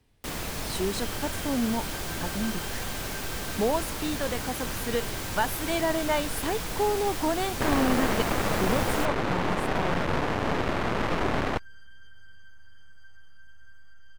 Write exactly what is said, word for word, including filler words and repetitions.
就職活動にも励んでいく。猛スピードで加速する忘れられない最高のごねんかんを描く不滅のラブストーリー。